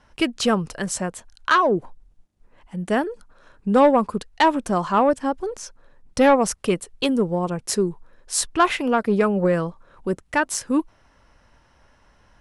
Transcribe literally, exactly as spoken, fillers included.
Kit jumped and said, "Ow!" And then, no one could ever tell how it happened, there was Kit in the water too, splashing like a young whale, with Kat's hook